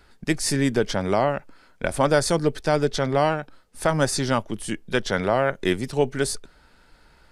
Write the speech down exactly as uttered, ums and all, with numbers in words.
Dixie de Chandler, la Fondation de l'hôpital de Chandler, Pharmacie Jean Coutu de Chandler et Vitro Plus